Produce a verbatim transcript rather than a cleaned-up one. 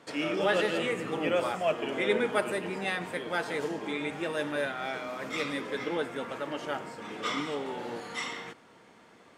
У вас же есть группа? Или мы подсоединяемся к вашей группе, или делаем отдельный подроздел, потому что, ну,